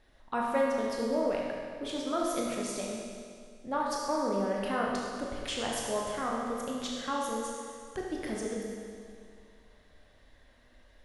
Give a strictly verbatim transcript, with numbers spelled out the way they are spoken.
Our friends went to Warwick, which is most interesting, not only on account of the picturesque old town with its ancient houses, but because of its